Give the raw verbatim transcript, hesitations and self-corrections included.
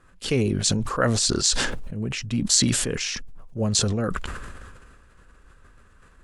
caves and crevices in which deep-sea fish once had lurked.